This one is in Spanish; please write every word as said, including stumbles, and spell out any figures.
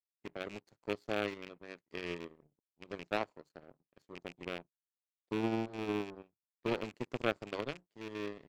y pagar muchas cosas y no tener que no tener trabajo, o sea, es súper complicado. ¿Tú, tú en qué estás trabajando ahora? ¿Qué,